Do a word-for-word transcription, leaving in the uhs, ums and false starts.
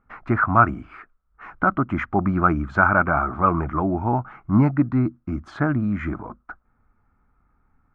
těch malých. Ta totiž pobývají v zahradách velmi dlouho, někdy i celý život.